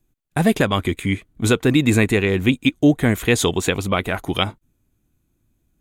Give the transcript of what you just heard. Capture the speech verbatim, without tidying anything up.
Avec la banque Q, vous obtenez des intérêts élevés et aucun frais sur vos services bancaires courants.